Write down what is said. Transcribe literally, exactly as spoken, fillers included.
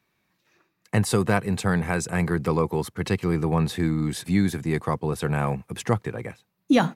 And so that, in turn, has angered the locals, particularly the ones whose views of the Acropolis are now obstructed, I guess. Yeah.